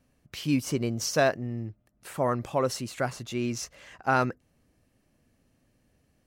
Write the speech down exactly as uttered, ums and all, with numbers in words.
Putin in certain foreign policy strategies. Um,